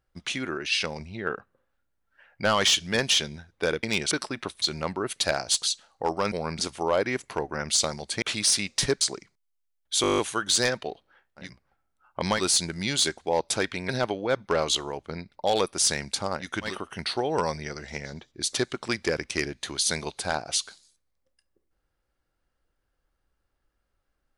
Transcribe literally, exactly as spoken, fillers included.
computer as shown here. Now I should mention that Apanius typically performs a number of tasks or runs a variety of programs simultaneously. P C typically. So for example, I might listen to music while typing and have a web browser open all at the same time. You could microcontroller, on the other hand, is typically dedicated to a single task.